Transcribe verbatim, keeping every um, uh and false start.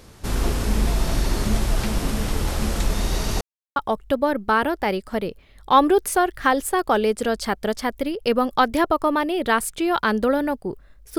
October ବାର ତାରିଖରେ ଅମୃତସର ଖାଲସା କଲେଜର ଛାତ୍ରଛାତ୍ରୀ ଏବଂ ଅଧ୍ୟାପକମାନେ ରାଷ୍ଟ୍ରୀୟ ଆନ୍ଦୋଳନକୁ